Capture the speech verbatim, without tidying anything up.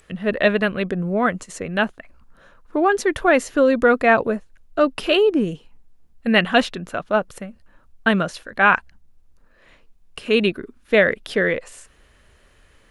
and had evidently been warned to say nothing, for once or twice Philly broke out with, "Oh, Katie," and then hushed himself up, saying, "I most forgot." Katie grew very curious.